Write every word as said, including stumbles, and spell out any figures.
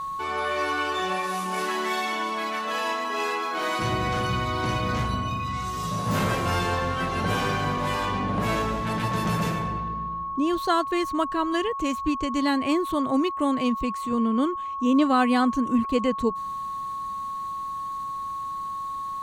New South Wales makamları tespit edilen en son omikron enfeksiyonunun yeni varyantın ülkede top